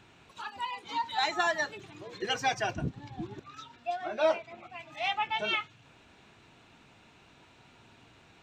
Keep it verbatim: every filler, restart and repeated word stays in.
इधर से अच्छा था।